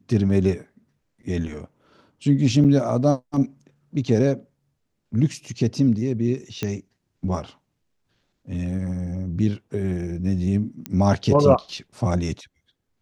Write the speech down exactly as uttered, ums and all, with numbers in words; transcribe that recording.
ettirmeli geliyor. Çünkü şimdi adam bir kere lüks tüketim diye bir şey var. Ee, bir e, ne diyeyim marketing Moda. faaliyeti.